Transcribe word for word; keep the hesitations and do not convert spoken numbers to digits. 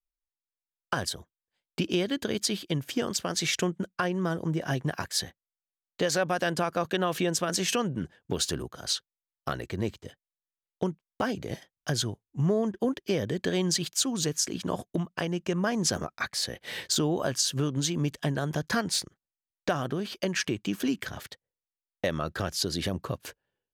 Also, die Erde dreht sich in vierundzwanzig Stunden einmal um die eigene Achse. Deshalb hat ein Tag auch genau vierundzwanzig Stunden, wusste Lukas. Anneke nickte. Und beide, also Mond und Erde, drehen sich zusätzlich noch um eine gemeinsame Achse, so als würden sie miteinander tanzen. Dadurch entsteht die Fliehkraft. Emma kratzte sich am Kopf.